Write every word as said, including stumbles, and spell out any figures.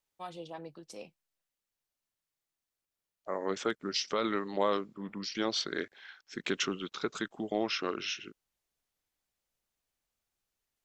Moi, j'ai jamais goûté. Alors ouais, c'est vrai que le cheval, euh, moi, d'où d'où je viens, c'est c'est quelque chose de très très courant. Je, je-